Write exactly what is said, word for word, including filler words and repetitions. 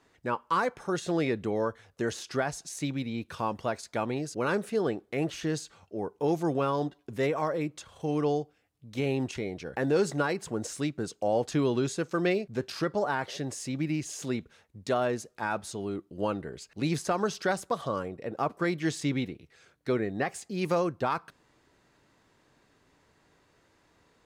Now, I personally adore their Stress C B D Complex gummies. When I'm feeling anxious or overwhelmed, they are a total game changer. And those nights when sleep is all too elusive for me, the Triple Action C B D Sleep does absolute wonders. Leave summer stress behind and upgrade your C B D. Go to next evo dot com.